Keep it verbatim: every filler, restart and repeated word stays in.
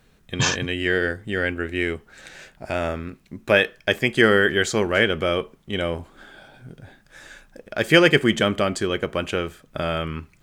in a, in a year year end review. Um, but I think you're you're so right about, you know, I feel like if we jumped onto like a bunch of um,